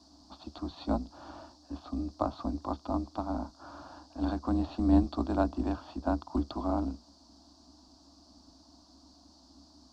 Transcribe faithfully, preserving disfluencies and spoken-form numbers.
institución es un paso importante para el reconocimiento de la diversidad cultural.